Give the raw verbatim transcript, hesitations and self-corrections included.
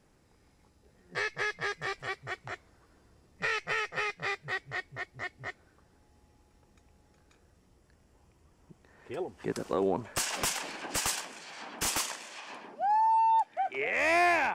Kill him. Get that low one. Yeah!